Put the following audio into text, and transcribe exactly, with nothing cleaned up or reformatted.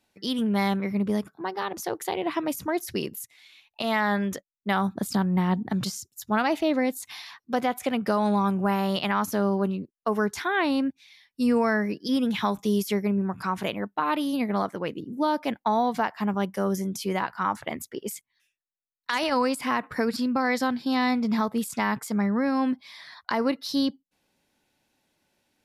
eating them, you're going to be like, oh my God, I'm so excited to have my Smart Sweets. And no, that's not an ad. I'm just, it's one of my favorites, but that's going to go a long way. And also when you, over time, you're eating healthy, so you're going to be more confident in your body, and you're going to love the way that you look, and all of that kind of like goes into that confidence piece. I always had protein bars on hand and healthy snacks in my room. I would keep